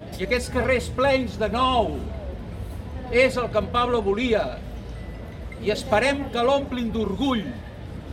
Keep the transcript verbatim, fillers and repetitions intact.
I aquests carrers plens de nou és el que en Pablo volia i esperem que l'omplin d'orgull